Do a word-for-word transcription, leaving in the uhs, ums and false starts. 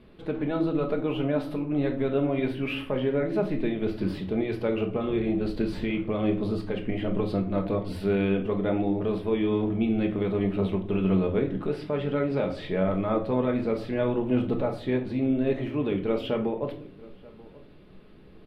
Te pieniądze dlatego, że miasto Lublin, jak wiadomo, jest już w fazie realizacji tej inwestycji. To nie jest tak, że planuje inwestycje i planuje pozyskać pięćdziesiąt procent na to z programu rozwoju gminnej powiatowej infrastruktury drogowej, tylko jest w fazie realizacji, a na tą realizację miało również dotacje z innych źródeł i teraz trzeba było od